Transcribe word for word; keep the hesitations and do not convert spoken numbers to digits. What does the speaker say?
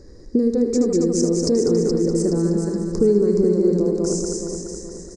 No, don't trouble yourself, don't I, said I, putting my hand on the box.